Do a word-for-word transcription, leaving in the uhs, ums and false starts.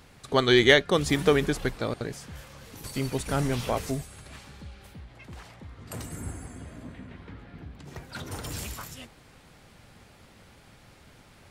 Cuando llegué con ciento veinte espectadores. Los tiempos cambian, papu.